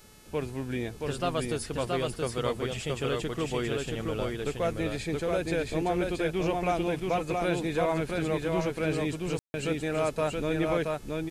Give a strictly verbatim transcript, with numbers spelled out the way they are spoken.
Sport w Lublinie. Też dla Was to jest chyba wyjątkowy rok, bo dziesięciolecie klubu, ile się nie mylę. Dokładnie dziesięciolecie. No mamy tutaj dużo planów, bardzo prężnie działamy w tym roku, dużo prężniej niż przez poprzednie lata. No nie